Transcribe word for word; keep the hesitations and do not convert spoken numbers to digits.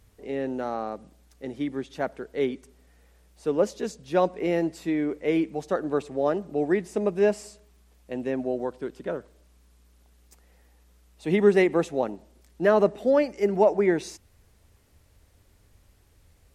in uh, in Hebrews chapter eight. So let's just jump into eight. We'll start in verse one. We'll read some of this, and then we'll work through it together. So Hebrews eight, verse one. Now the point in what we are